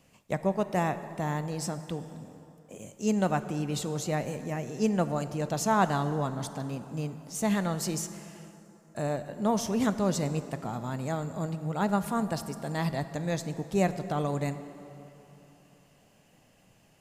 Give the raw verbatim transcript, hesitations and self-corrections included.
Ja koko tämä, tämä niin sanottu innovatiivisuus ja, ja innovointi, jota saadaan luonnosta, niin, niin sehän on siis ö, noussut ihan toiseen mittakaavaan. Ja on, on niin kuin aivan fantastista nähdä, että myös niin kuin kiertotalouden